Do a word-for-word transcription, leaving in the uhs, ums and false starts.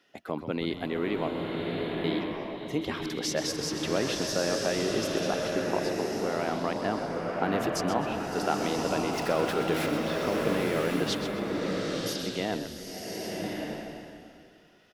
a company and you really want to, I think you have to assess the situation and say, okay, is this actually possible where I am right now? And if it's not, does that mean that I need to go to a different company or industry? Again,